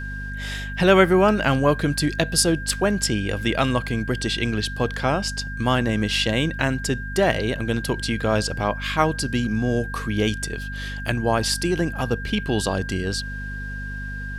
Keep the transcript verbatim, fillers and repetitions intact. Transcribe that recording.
Hello everyone and welcome to episode twenty of the Unlocking British English podcast. My name is Shane and today I'm going to talk to you guys about how to be more creative and why stealing other people's ideas